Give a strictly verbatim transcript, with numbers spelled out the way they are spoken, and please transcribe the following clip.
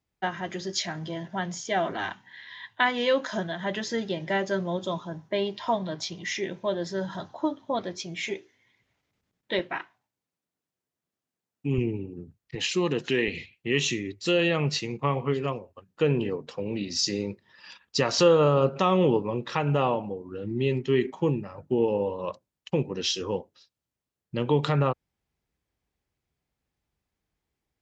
那他就是强颜欢笑啦。啊，也有可能他就是掩盖着某种很悲痛的情绪，或者是很困惑的情绪，对吧？嗯，你说的对，也许这样情况会让我们更有同理心。假设当我们看到某人面对困难或痛苦的时候，能够看到